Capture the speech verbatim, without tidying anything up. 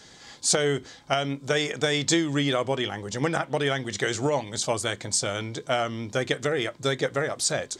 So um, they, they do read our body language, and when that body language goes wrong, as far as they're concerned, um, they get very they get very upset.